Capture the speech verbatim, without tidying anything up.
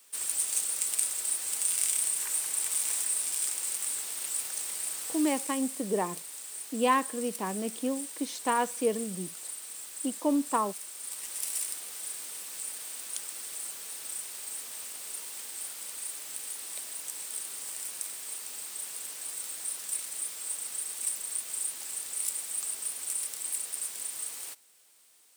Começa a integrar e a acreditar naquilo que está a ser-lhe dito, e como tal.